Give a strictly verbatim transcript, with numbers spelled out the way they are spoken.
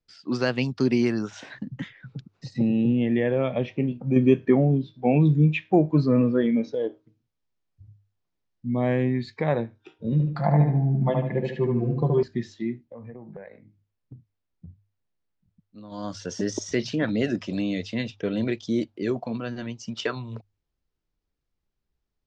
os aventureiros. Sim, ele era, acho que ele devia ter uns bons vinte e poucos anos aí nessa época. Mas, cara, um cara no Minecraft que eu nunca vou esquecer é o Herobrine. Nossa, você tinha medo que nem eu tinha? Tipo, eu lembro que eu completamente sentia muito.